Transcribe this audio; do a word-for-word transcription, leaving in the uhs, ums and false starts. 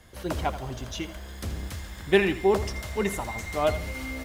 संख्या पहुंची। Bureau report Odisha Bhaskar.